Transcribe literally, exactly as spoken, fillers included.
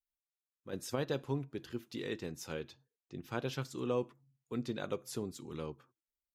Mein zweiter Punkt betrifft die Elternzeit, den Vaterschaftsurlaub und den Adoptionsurlaub.